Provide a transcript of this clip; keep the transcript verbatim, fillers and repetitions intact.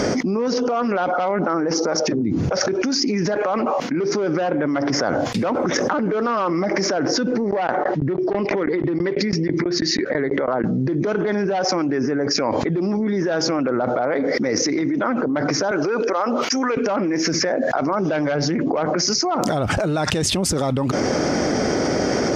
n'osent prendre la parole dans l'espace public. Parce que tous, ils attendent le feu vert de Macky Sall. Donc, en donnant à Macky Sall ce pouvoir de contrôle et de maîtrise du processus électoral, de, d'organisation des élections et de mobilisation de l'appareil, mais c'est évident que Macky Sall veut prendre tout le temps nécessaire avant d'engager quoi que ce soit. Alors, la question sera donc...